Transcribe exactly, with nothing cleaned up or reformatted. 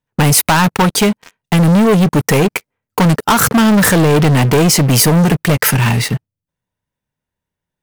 mijn spaarpotje en een nieuwe hypotheek kon ik acht maanden geleden naar deze bijzondere plek verhuizen.